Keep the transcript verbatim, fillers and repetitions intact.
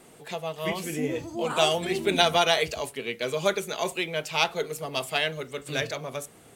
Cover raus. Wow. Und darum, ich bin da, war da echt aufgeregt. Also heute ist ein aufregender Tag, heute müssen wir mal feiern, heute wird vielleicht auch mal was